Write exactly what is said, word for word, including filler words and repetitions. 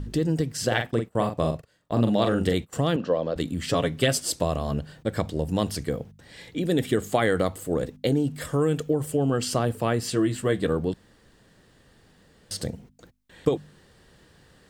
didn't exactly crop up on the modern-day crime drama that you shot a guest spot on a couple of months ago. Even if you're fired up for it, any current or former sci-fi series regular will... But